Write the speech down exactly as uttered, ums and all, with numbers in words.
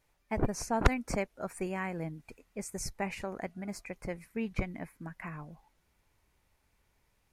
At the southern tip of the island is the Special Administrative Region of Macau.